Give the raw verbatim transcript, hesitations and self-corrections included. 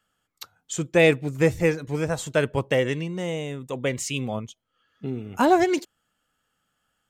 σουτέρ που δεν, θε, που δεν θα σουτάρει ποτέ. Δεν είναι ο Ben Simmons. Mm. Αλλά δεν είναι